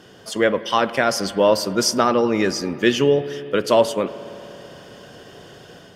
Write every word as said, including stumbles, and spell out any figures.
So we have a podcast as well. So this not only is in visual, but it's also an